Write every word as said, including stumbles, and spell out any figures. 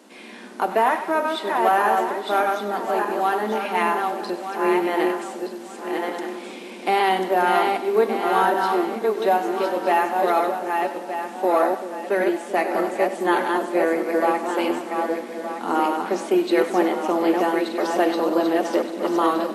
A back rub should last approximately one and a half to three minutes. And uh, you wouldn't want to just give a back rub for thirty seconds. That's not a very relaxing uh, procedure when it's only done for such a limited amount of